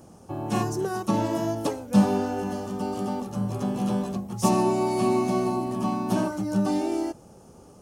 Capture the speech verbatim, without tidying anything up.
As my breath arrives, singing from your lips.